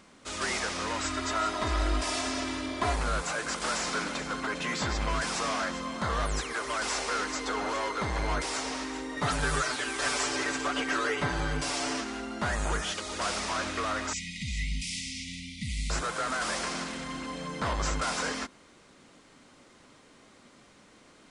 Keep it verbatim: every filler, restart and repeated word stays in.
Freedom lost eternal. Hunger takes precedent in the producer's mind's eye, corrupting divine spirits to a world of white. Underground intensity is but a dream, vanquished by the mind-blowing. It's the dynamic, not the static.